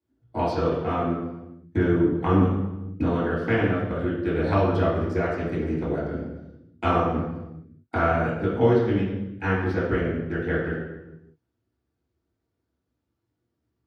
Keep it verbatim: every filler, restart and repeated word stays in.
also, um, who I'm no longer a fan of, but who did a hell of a job with the exact same thing in Lethal Weapon. Um, uh, there are always going to be actors that bring their character